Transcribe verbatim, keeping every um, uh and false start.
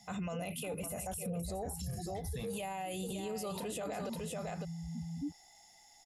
arma, né? Que esse assassino usou. usou. E aí Sim. os outros jogadores, outros jogadores